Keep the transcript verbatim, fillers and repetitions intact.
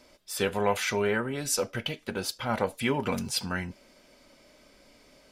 Several offshore areas are protected as part of Fiordland's marine.